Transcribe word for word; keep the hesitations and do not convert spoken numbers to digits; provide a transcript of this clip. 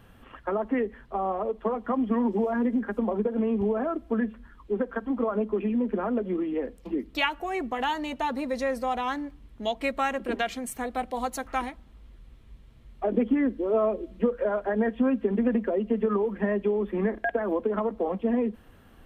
हालांकि थोड़ा कम जरूर हुआ है, लेकिन खत्म अभी तक नहीं हुआ है और पुलिस उसे खत्म करवाने की कोशिश में फिलहाल लगी हुई है। जी, क्या कोई बड़ा नेता भी विजय इस दौरान मौके पर प्रदर्शन स्थल पर पहुंच सकता है? देखिए, जो एन एस यू आई चंडीगढ़ इकाई के जो लोग हैं, जो सीनियर नेता है, वो तो यहाँ पर पहुंचे हैं।